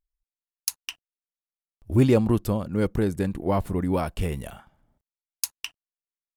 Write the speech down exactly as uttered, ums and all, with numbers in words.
William Ruto niwe president wa bũrũri wa Kenya.